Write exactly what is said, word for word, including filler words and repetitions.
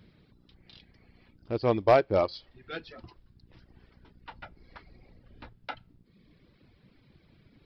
That's on the bypass. You betcha.